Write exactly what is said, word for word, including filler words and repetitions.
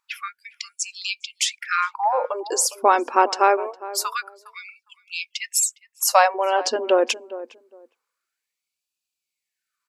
Sie lebt in Chicago und ist vor ein paar Tagen zurückgekommen und lebt jetzt zwei Monate in Deutschland.